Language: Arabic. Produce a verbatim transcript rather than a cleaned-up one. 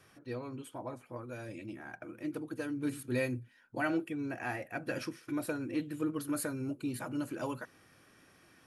يلا ندوس مع بعض في الحوار ده يعني. انت ممكن تعمل بيزنس بلان، وانا ممكن ابدا اشوف مثلا ايه الديفلوبرز مثلا ممكن يساعدونا في الاول